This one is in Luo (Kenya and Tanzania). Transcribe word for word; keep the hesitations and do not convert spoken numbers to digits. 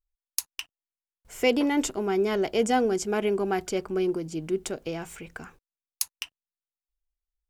Ferdinand Omanyala e jang'wech maringo matek moingo ji duto e Afrika.